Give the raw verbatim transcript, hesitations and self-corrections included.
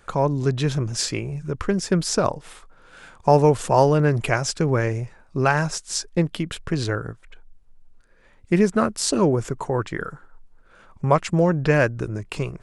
called legitimacy, the prince himself, although fallen and cast away, lasts and keeps preserved. It is not so with the courtier, much more dead than the king.